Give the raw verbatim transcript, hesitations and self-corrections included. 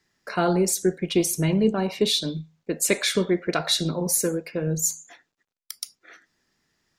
Calis reproduce mainly by fission, but sexual reproduction also occurs.